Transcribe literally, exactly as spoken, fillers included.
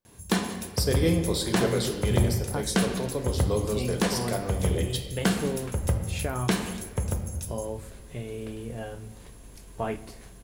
Sería imposible resumir en este texto todos los logros del Lescano en el Elche. Metal shaft of a um, white